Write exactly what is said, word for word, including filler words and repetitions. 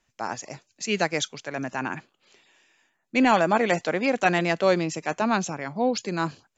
pääsee. Siitä keskustelemme tänään. Minä olen Mari Lehtori Virtanen ja toimin sekä tämän sarjan hostina